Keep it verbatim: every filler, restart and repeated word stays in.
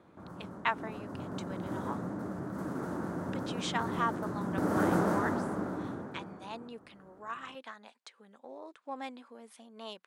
if ever you get to it at all. But you shall have the loan of my horse, and then you can ride on it to an old woman who is a knave